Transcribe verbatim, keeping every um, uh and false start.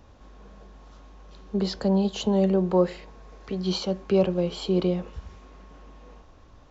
бесконечная любовь пятьдесят первая серия